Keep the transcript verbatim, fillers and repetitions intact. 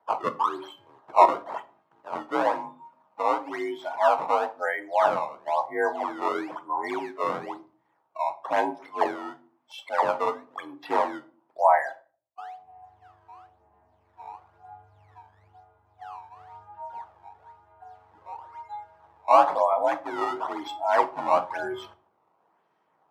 separates the parts. And then, bird use household grade wiring. Now here we use marine grade uh, ten three standard and tin wire. Also, I like to use these eye conductors